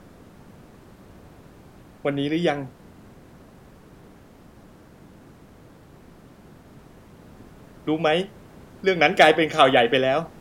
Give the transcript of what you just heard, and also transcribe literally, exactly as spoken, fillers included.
วันนี้หรือยังรู้ไหมเรื่องนั้นกลายเป็นข่าวใหญ่ไปแล้ว